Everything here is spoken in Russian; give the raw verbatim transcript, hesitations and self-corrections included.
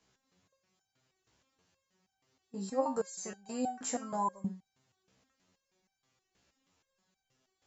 йога с сергеем черновым